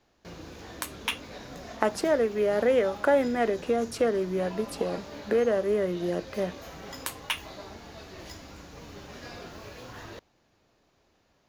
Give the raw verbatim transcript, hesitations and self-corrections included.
Acel i wi aryo ka imedo ki acel i wi abicel bedo aryo i wi adek.